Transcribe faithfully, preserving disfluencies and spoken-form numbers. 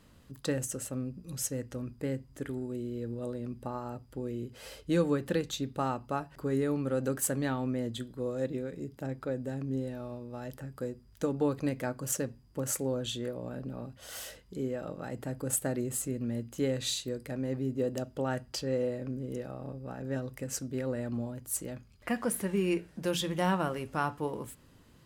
često sam u Svetom Petru i volim papu i, i ovo je treći papa koji je umro dok sam ja u Međugorju i tako da mi je, ovaj, tako je to Bog nekako sve posložio, ono, i ovaj, tako stariji sin me tješio kad me vidio da plačem i ovaj, velike su bile emocije. Kako ste vi doživljavali papu?